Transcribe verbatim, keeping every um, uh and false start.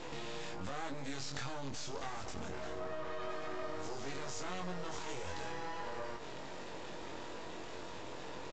wagen wir es kaum zu atmen, wo weder Samen noch Erde